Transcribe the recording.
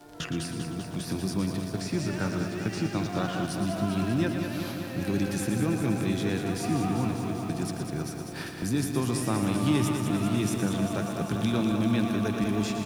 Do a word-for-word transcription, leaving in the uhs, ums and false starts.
Допустим, вы звоните в такси, заказываете такси, там спрашивают, с детьми или нет, говорите с ребенком, приезжает такси, у него находится детская ответственность. Здесь то же самое. Есть, есть, скажем так, определенный момент, когда перевозчик